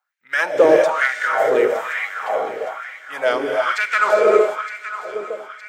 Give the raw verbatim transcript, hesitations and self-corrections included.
menthol tobacco flavoring, you know, which I thought was